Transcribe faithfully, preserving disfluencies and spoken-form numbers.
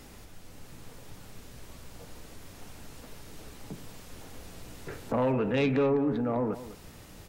All the Dagos and all the